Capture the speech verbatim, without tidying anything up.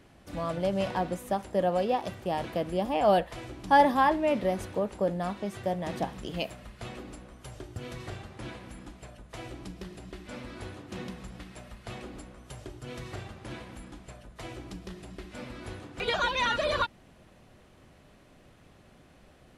मामले में अब सख्त रवैया इख्तियार कर लिया है और हर हाल में ड्रेस कोड को नाफिज करना चाहती है।